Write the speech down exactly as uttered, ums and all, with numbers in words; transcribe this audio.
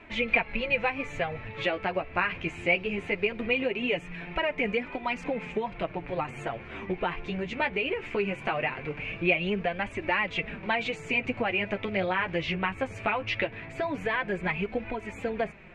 em Capina e Varrição. Já o Tágua Parque segue recebendo melhorias para atender com mais conforto a população. O parquinho de madeira foi restaurado. E ainda na cidade, mais de cento e quarenta toneladas de massa asfáltica são usadas na recomposição das